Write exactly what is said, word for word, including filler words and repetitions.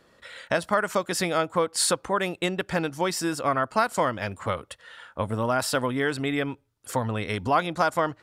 as part of focusing on, quote, supporting independent voices on our platform, end quote. Over the last several years, Medium, formerly a blogging platform,